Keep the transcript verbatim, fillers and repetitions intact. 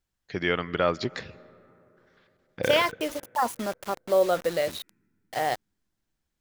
Ediyorum birazcık. Şey Ee, aktivitesi aslında tatlı olabilir. Ee,